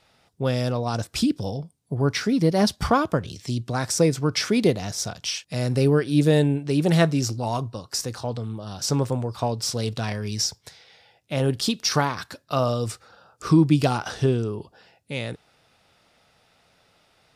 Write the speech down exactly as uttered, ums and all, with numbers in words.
when a lot of people were treated as property. The black slaves were treated as such. And they were even, they even had these log books. They called them, uh, some of them were called slave diaries, and it would keep track of who begot who. And